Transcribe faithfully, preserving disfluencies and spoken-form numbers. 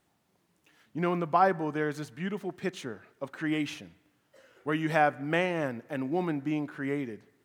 You know, in the Bible, there's this beautiful picture of creation where you have man and woman being created.